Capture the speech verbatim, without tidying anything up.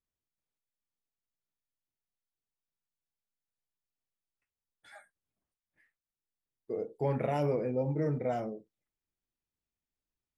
Conrado, el hombre honrado.